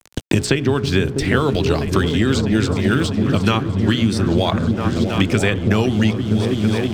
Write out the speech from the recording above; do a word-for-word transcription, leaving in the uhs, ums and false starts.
And Saint George did a terrible job for years and years and years of not reusing the water because they had no re